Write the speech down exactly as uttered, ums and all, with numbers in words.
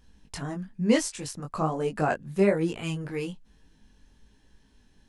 Time, Mistress Macaulay got very angry.